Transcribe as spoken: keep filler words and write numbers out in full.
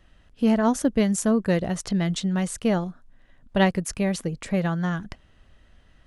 He had also been so good as to mention my skill, but I could scarcely trade on that.